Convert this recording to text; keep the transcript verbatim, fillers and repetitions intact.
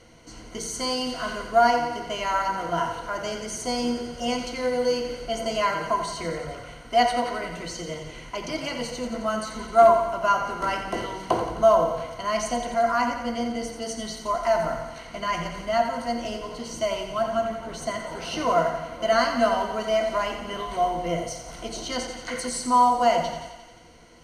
the same on the right that they are on the left? Are they the same anteriorly as they are posteriorly? That's what we're interested in. I did have a student once who wrote about the right middle lobe, and I said to her, I have been in this business forever, and I have never been able to say one hundred percent for sure that I know where that right middle lobe is. It's just, it's a small wedge.